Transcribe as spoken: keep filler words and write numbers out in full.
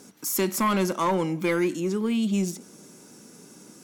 sits on his own very easily. He's